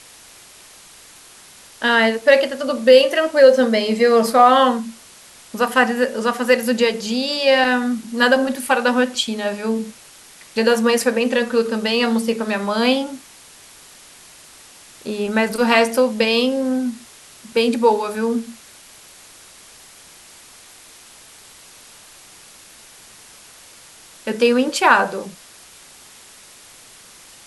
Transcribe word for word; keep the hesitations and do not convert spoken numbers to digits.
Ah, por aqui tá tudo bem tranquilo também, viu? Só os afazeres, os afazeres do dia a dia, nada muito fora da rotina, viu? Dia das Mães foi bem tranquilo também, almocei com a minha mãe, e mas do resto bem, bem de boa, viu? Eu tenho um enteado.